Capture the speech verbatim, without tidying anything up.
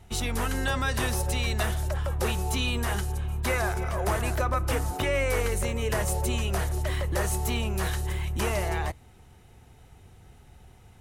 Shimona Majestina, Witina, yeah, walikaba pepe zini lasting, lasting, yeah.